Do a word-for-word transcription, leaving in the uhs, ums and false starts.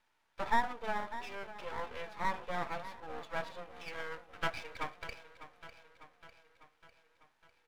Holmdel Theatre Guild is Holmdel High School's resident theatre production company.